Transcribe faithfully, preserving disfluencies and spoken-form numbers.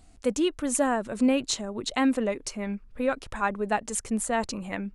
The deep reserve of nature which enveloped him, preoccupied with that disconcerting him,